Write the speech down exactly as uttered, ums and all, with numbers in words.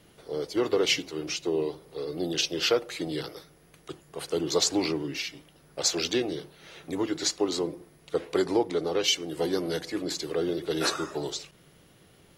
Твердо рассчитываем, что нынешний шаг Пхеньяна, повторю, заслуживающий осуждения, не будет использован как предлог для наращивания военной активности в районе Корейского полуострова.